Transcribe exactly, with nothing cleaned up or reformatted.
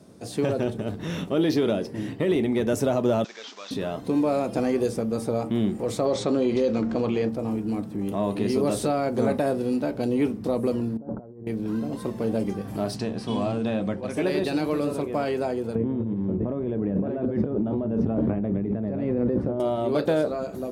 Shivraj only Shivraj. ಹೇಳಿ, ನಿಮಗೆ ದಸರಾ ಹಬ್ಬದ ಹಾರ್ದಿಕ ಶುಭಾಶಯ. ತುಂಬಾ ಚೆನ್ನಾಗಿದೆ ಸರ್ ದಸರಾ. ವರ್ಷ ವರ್ಷನೂ ಹೀಗೆ ನಡ್ಕೊಂಬರ್ಲಿ ಅಂತ ನಾವು ಇದು ಮಾಡ್ತೀವಿ. ಈ ವರ್ಷ ಗಲಾಟೆ ಆದ್ರಿಂದ ನೀರು ಪ್ರಾಬ್ಲಮ್ ಇದರಿಂದ ಸ್ವಲ್ಪ ಇದಾಗಿದೆ ಅಷ್ಟೇ. ಸೊ ಆದ್ರೆ ಬಟ್ ಜನಗಳು ಒಂದು ಸ್ವಲ್ಪ ಇದಾಗಿದ್ದಾರೆ. ಪರವಾಗಿಲ್ಲ ಬಿಡಿ, ಅದೆಲ್ಲ ಬಿಟ್ಟು ನಮ್ಮ ದಸರಾ ಗ್ರ್ಯಾಂಡ್ ಆಗಿ ನಡೀತಾನೆ. ಬಟ್